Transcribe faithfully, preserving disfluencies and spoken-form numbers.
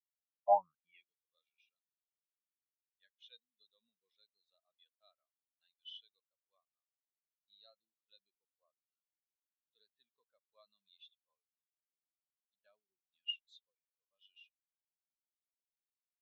On i jego towarzysze. Jak wszedł do domu Bożego za Abiatara, najwyższego kapłana, i jadł chleby pokładne, które tylko kapłanom jeść wolno, i dał również swoim towarzyszom.